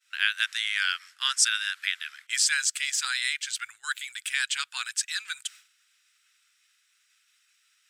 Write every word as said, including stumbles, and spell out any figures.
at, at the um, onset of the pandemic. He says Case I H has been working to catch up on its inventory.